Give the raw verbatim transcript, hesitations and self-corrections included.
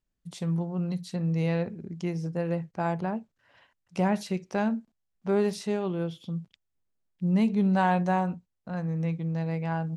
için, bu bunun için diye gezide rehberler. Gerçekten böyle şey oluyorsun. Ne günlerden hani ne günlere gelmiş.